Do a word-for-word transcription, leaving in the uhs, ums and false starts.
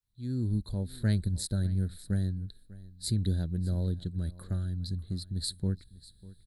You who call Frankenstein your friend seem to have a knowledge of my crimes and his misfortunes.